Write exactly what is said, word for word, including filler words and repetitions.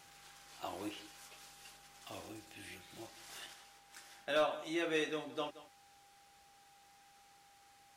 Ah oui. Ah oui, plusieurs mois. Alors, il y avait donc dans